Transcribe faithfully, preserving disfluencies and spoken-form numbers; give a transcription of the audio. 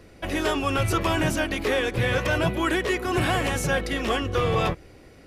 लांबूनच पाण्यासाठी खेळ खेळताना पुढे टिकून राहण्यासाठी म्हणतो